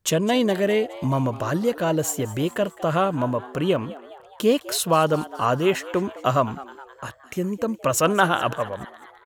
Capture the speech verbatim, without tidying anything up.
चेन्नैनगरे मम बाल्यकालस्य बेकर्तः मम प्रियं केक् स्वादम् आदेष्टुम् अहम् अत्यन्तं प्रसन्नः अभवम्।